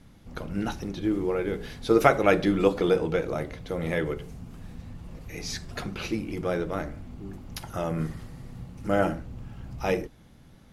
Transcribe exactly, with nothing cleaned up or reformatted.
got nothing to do with what I do. So the fact that I do look a little bit like Tony Haywood is completely by the by. Um, yeah, I